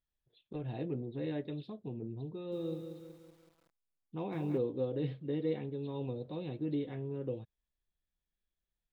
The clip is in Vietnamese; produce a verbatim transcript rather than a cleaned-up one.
Cơ thể mình phải ờ, chăm sóc mà mình không có nấu ăn được, ờ, để để để ăn cho ngon mà tối ngày cứ đi ăn ờ, đồ